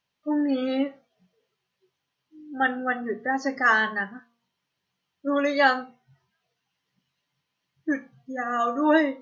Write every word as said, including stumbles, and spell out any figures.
พรุ่งนี้มันวันหยุดราชการนะคะรู้หรือยังหยุดยาวด้วย